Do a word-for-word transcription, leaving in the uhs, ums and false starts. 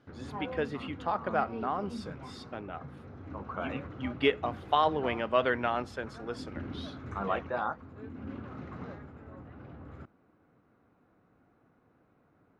is because if you talk about nonsense enough, okay, you, you get a following of other nonsense listeners. I like that.